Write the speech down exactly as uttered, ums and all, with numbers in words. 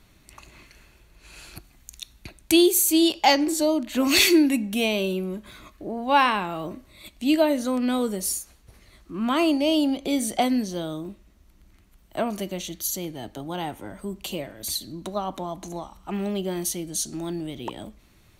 D C Enzo joined the game. Wow. If you guys don't know this, my name is Enzo. I don't think I should say that, but whatever. Who cares? Blah, blah, blah. I'm only gonna say this in one video.